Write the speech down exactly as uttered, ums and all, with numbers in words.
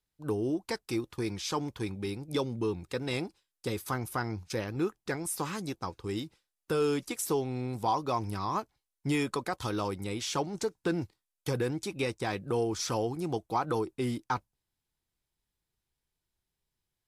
đủ các kiểu thuyền sông thuyền biển dông bườm cánh én, chạy phăng phăng rẽ nước trắng xóa như tàu thủy, từ chiếc xuồng vỏ gòn nhỏ như con cá thòi lòi nhảy sống rất tinh, cho đến chiếc ghe chài đồ sộ như một quả đồi y ạch.